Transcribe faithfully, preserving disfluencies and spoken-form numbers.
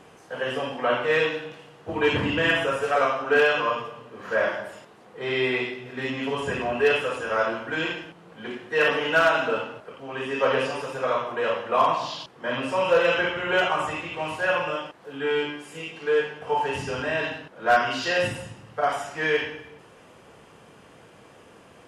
Raison pour laquelle, pour les primaires, ça sera la couleur verte. Et les niveaux secondaires, ça sera le bleu. Le terminal, pour les évaluations, ça sera la couleur blanche. Mais nous sommes allés un peu plus loin en ce qui concerne le cycle professionnel, la richesse, parce que